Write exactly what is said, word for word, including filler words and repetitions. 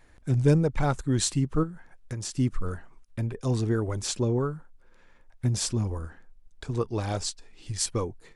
And then the path grew steeper and steeper, and Elzevir went slower and slower, till at last he spoke.